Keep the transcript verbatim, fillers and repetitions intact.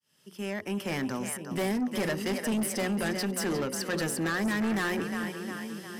care and candles. Then get a fifteen stem bunch of tulips for just nine ninety-nine.